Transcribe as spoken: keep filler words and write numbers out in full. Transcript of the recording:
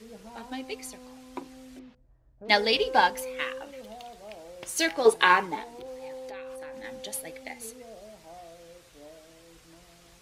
of my big circle. Now ladybugs have circles on them. They have dots on them, just like this.